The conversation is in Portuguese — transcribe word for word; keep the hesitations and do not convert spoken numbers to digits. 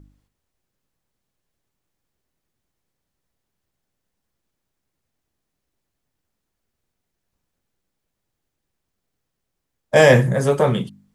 É, exatamente.